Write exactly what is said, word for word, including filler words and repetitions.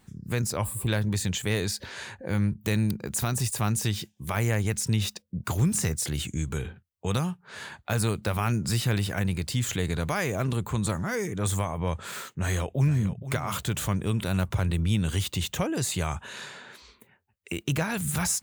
wenn es auch vielleicht ein bisschen schwer ist. Ähm, denn zwanzig zwanzig war ja jetzt nicht grundsätzlich übel, oder? Also da waren sicherlich einige Tiefschläge dabei. Andere Kunden sagen, hey, das war aber, naja, ungeachtet von irgendeiner Pandemie ein richtig tolles Jahr. Egal, was